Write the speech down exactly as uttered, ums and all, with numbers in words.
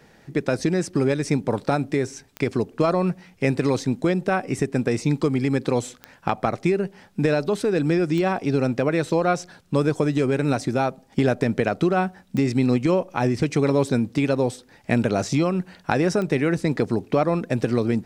Precipitaciones pluviales importantes que fluctuaron entre los cincuenta y setenta y cinco milímetros. A partir de las doce del mediodía y durante varias horas no dejó de llover en la ciudad y la temperatura disminuyó a dieciocho grados centígrados en relación a días anteriores en que fluctuaron entre los veinte